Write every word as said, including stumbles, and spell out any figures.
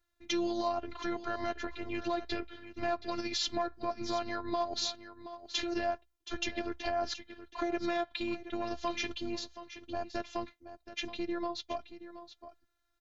do a lot of creo parametric and you'd like to map one of these smart buttons on your mouse to that particular task, create a map key to one of the function keys, map that function key to your mouse button.